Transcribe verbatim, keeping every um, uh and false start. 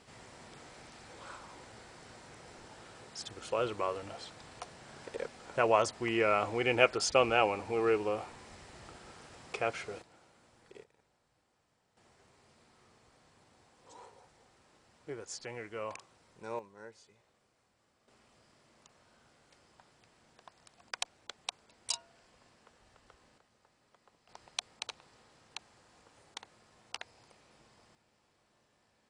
Stupid flies are bothering us. Yep. That wasp, we uh, we didn't have to stun that one. We were able to capture it. Yeah. Look at that stinger go. No mercy.